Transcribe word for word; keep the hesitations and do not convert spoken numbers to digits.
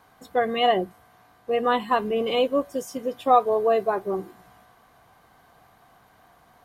If it was permitted, we might have been able to see the trouble way back when.